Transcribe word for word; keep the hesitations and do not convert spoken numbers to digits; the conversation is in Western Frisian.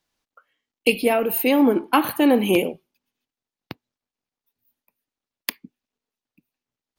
Ik jou de filmen acht en in heal.